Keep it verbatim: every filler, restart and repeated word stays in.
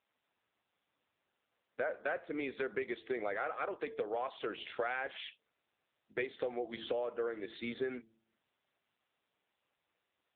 That that to me is their biggest thing. Like, I, I don't think the roster's trash based on what we saw during the season.